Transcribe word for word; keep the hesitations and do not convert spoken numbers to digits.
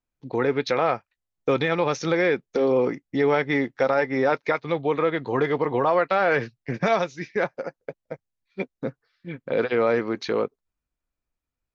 घोड़े पे चढ़ा। तो नहीं, हम लोग हंसने लगे, तो ये हुआ कि कराया कि यार क्या तुम लोग बोल रहे हो कि घोड़े के ऊपर घोड़ा बैठा है। कितना हंसी। अरे भाई पूछो मत।